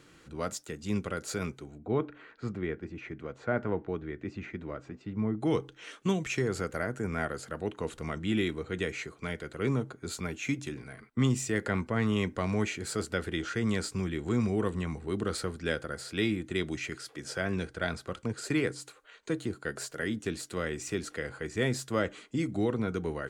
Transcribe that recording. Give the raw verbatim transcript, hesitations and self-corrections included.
двадцать один процент в год с две тысячи двадцатого по две тысячи двадцать седьмой год, но общие затраты на разработку автомобилей, выходящих на этот рынок, значительны. Миссия компании – помочь, создав решение с нулевым уровнем выбросов для отраслей, требующих специальных транспортных средств, таких как строительство, сельское хозяйство и горнодобывающие